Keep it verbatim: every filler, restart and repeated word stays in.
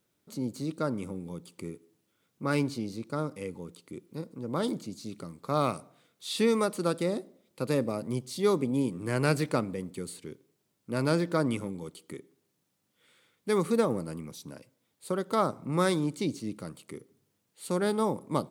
いちにちいちじかん日本語を聞く、毎日いちじかん英語を聞く、ね、じゃ毎日いちじかんか、週末だけ、例えば日曜日にななじかん勉強する、ななじかん日本語を聞く。でも普段は何もしない。それか毎日いちじかん聞く。それのまあ